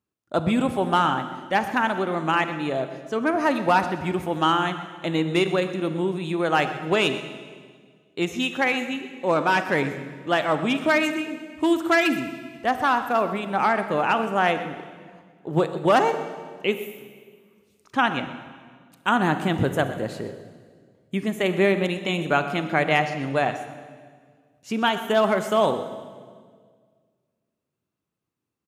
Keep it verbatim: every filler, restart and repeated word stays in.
A Beautiful Mind. That's kind of what it reminded me of. So remember how you watched A Beautiful Mind and then midway through the movie you were like, wait, is he crazy or am I crazy? Like, are we crazy? Who's crazy? That's how I felt reading the article. I was like, what? what? It's Kanye. I don't know how Kim puts up with that shit. You can say very many things about Kim Kardashian West. She might sell her soul.